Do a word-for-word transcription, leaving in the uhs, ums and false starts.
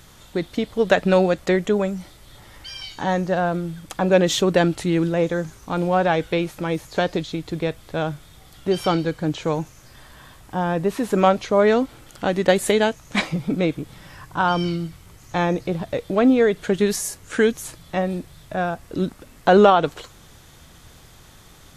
with people that know what they're doing. And um, I'm going to show them to you later on what I based my strategy to get uh, this under control. Uh, this is a Mount Royal. Uh, did I say that? Maybe. Um, and it, one year it produced fruits and uh, a lot of